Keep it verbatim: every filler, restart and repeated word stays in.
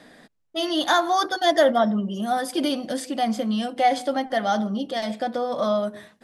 नहीं नहीं, अब वो तो मैं करवा दूंगी। हाँ, उसकी दिन उसकी टेंशन नहीं है, कैश तो मैं करवा दूंगी, कैश का तो